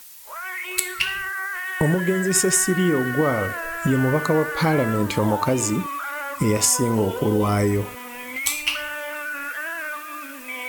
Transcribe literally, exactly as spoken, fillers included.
Omugenzi Cecilia Ogwal ye mubaka wa Paalamenti omukazi eyasinga okulwayo.